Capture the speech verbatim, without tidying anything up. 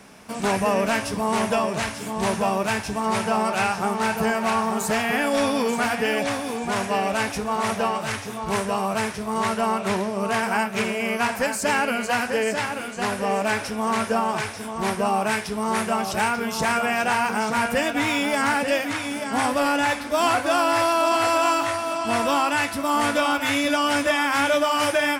مبارک بادار مبارک بادار رحمت واسع اومده مبارک بادار مبارک بادار نور حقیقت سر زده مبارک بادار مبارک بادار شب شب رحمت بیاده مبارک بادار مبارک بادار میلاد ارباب